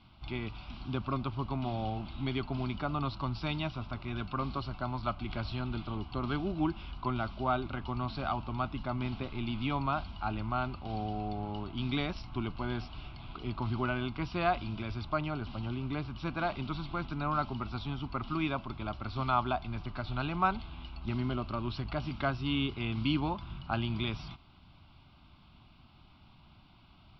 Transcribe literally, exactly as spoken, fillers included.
que de pronto fue como medio comunicándonos con señas hasta que de pronto sacamos la aplicación del traductor de Google, con la cual reconoce automáticamente el idioma alemán o inglés. Tú le puedes eh, configurar el que sea, inglés español, español inglés, etcétera. Entonces puedes tener una conversación súper fluida porque la persona habla en este caso en alemán y a mí me lo traduce casi casi en vivo al inglés.